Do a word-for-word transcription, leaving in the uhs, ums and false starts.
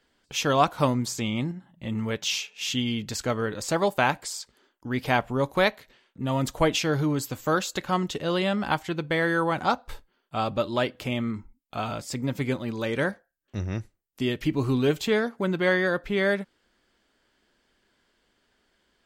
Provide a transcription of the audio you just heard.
Sherlock Holmes scene in which she discovered several facts. Recap real quick. No one's quite sure who was the first to come to Ilium after the barrier went up, uh, but light came uh, significantly later. Mm-hmm. The people who lived here when the barrier appeared.